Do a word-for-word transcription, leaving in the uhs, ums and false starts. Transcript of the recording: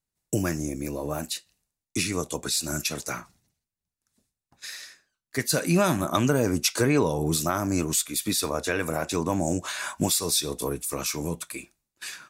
Umenie milovať, životopisná črta. Keď sa Ivan Andrejevič Krylov, známy ruský spisovateľ, vrátil domov, musel si otvoriť fľašu vodky.